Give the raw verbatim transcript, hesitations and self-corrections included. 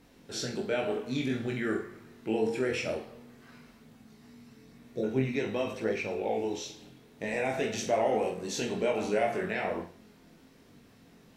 a single barrel even when you're below threshold. But when you get above threshold, all those, and I think just about all of them, the single barrels that are out there now are